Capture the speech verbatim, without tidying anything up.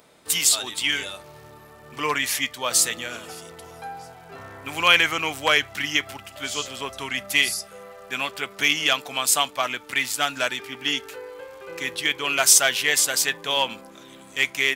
Dis au Dieu, glorifie-toi Seigneur. Nous voulons élever nos voix et prier pour toutes les autres autorités de notre pays, en commençant par le président de la République. Que Dieu donne la sagesse à cet homme et que